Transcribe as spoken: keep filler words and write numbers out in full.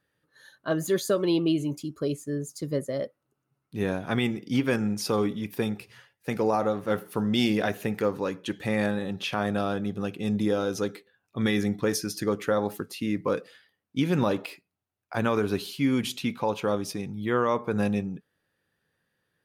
Um, there's so many amazing tea places to visit. Yeah. I mean, even so you think, think a lot of, uh, for me, I think of like Japan and China and even like India as like amazing places to go travel for tea. But even like, I know there's a huge tea culture, obviously in Europe and then in